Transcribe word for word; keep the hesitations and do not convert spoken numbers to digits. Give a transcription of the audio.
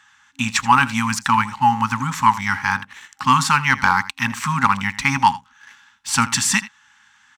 Each one of you is going home with a roof over your head, clothes on your back, and food on your table. So to sit